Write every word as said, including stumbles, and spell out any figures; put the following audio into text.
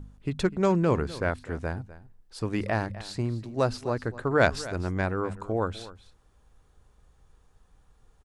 He took no notice after that, so the act seemed less like a caress than a matter of course.